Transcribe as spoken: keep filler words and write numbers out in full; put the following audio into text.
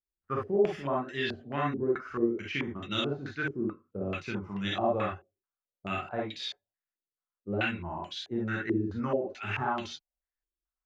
The fourth one is one breakthrough achievement. Now, this is different, uh, Tim, from the other uh, eight landmarks in that it is not a house